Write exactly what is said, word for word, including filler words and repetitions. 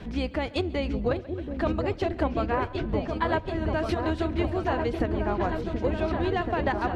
Quand à la présentation d'aujourd'hui, vous avez Samira Wafi. Aujourd'hui, la Fada a